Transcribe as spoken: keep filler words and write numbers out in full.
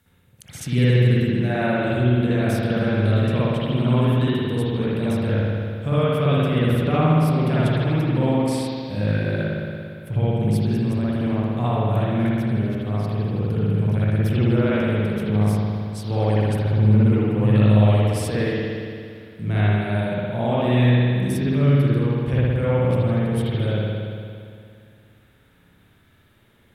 ser lite när hur det här ska hända. Det är klart, nu har vi flitigt oss på en ganska hög kvalitet fram som kanske kommer tillbaks eh, förhoppningsvis. Man snackar om att alla är mätt med att han ska få ett underkontrakt. Jag tror det verkligen inte för hans svaga prestationer beror på hela laget i sig. Men eh, ja, det, det ser mörkt ut och Peppe hoppas man skulle